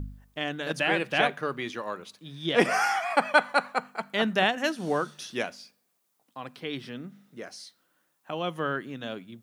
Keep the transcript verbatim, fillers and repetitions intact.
And That's that, great if that, Jack Kirby is your artist. Yes. And that has worked. Yes. On occasion. Yes. However, you know, you